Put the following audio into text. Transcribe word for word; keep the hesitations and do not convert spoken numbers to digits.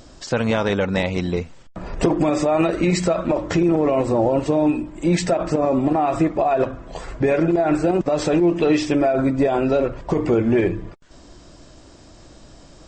Sırın ýagdaýlaryna ähilli. Türkmenistan'da iş tapmak kıyın olarsa, ondan sonra iş tapsa münasip aylık verilmezse, daşa yurtla işlemeye gidiyenler köpüllü.